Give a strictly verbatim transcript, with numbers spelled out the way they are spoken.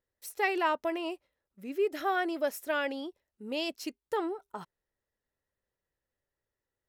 टेक्स्टैल्-आपणे विविधानि वस्त्राणि मे चित्तम् आह्रयन्ति।